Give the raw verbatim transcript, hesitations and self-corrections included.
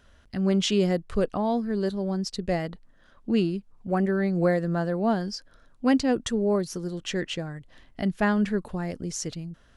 And when she had put all her little ones to bed, we, wondering where the mother was, went out towards the little churchyard, and found her quietly sitting.